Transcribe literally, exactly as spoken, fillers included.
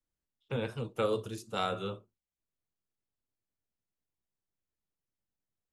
para outro estado.